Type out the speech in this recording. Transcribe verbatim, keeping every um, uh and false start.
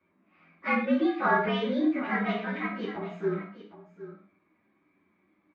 I'm looking for a way to connect to 康体公司。